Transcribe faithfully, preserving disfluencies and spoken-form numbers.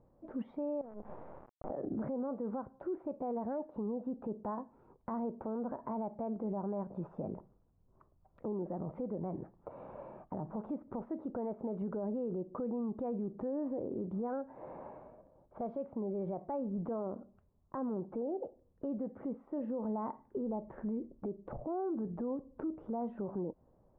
touchée euh, euh, vraiment de voir tous ces pèlerins qui n'hésitaient pas à répondre à l'appel de leur Mère du Ciel. Et nous avons fait de même. Alors pour, qui, pour ceux qui connaissent Medjugorje et les collines caillouteuses, eh bien, sachez que ce n'est déjà pas évident à monter. Et de plus, ce jour-là, il a plu des trombes d'eau toute la journée.